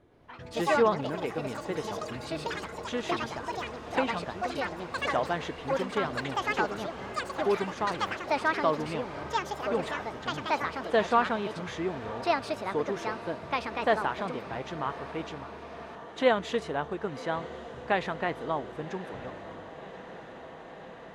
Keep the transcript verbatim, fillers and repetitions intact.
只希望你能给个免费的小红心，支持一下，非常感谢。搅拌是瓶中这样的面糊做的，锅中刷油，倒入面糊，用铲子蒸匀，再刷上一层食用油，这样吃起来锁住水分，再撒上点白芝麻和黑芝麻，这样吃起来会更香。盖上盖子烙五分钟左右。